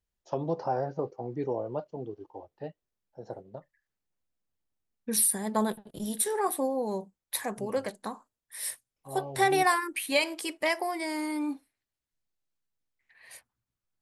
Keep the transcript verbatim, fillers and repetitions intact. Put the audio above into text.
전부 다 해서 경비로 얼마 정도 들 것 같아? 한 사람당? 글쎄, 나는 이 주라서 잘 음. 모르겠다. 아, 우리, 호텔이랑 비행기 빼고는